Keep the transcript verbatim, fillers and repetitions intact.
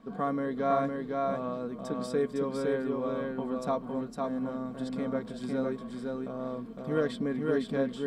The primary guy, primary guy uh, they took uh, the safety took over, the safety there, over, there, over the top, over the top, and uh, just came back to Gisele. Uh, he actually made a great catch.